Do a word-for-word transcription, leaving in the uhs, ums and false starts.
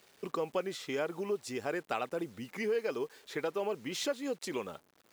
তোর কোম্পানির শেয়ারগুলো যে হারে তাড়াতাড়ি বিক্রি হয়ে গেল সেটা তো আমার বিশ্বাসই হচ্ছিল না।